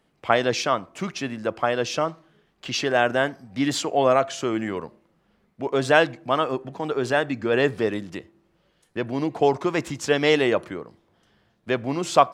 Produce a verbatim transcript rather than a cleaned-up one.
paylaşan, Türkçe dilde paylaşan kişilerden birisi olarak söylüyorum. Bu özel, bana bu konuda özel bir görev verildi. Ve bunu korku ve titremeyle yapıyorum. Ve bunu sak